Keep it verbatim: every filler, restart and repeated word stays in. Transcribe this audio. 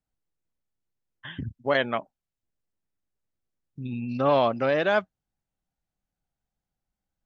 Bueno, no, no era,